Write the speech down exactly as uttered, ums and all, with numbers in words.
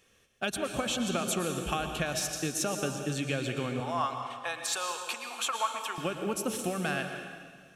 I had some more questions about sort of the podcast itself as, as you guys are going along. And so can you sort of walk me through what, what's the format